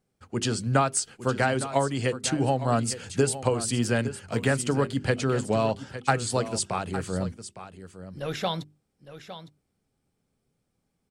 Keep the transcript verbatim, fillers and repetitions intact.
which is nuts which for a guy who's already hit two home runs this postseason against a rookie pitcher as well. I just like the spot here for him. No Sean's. No Sean's.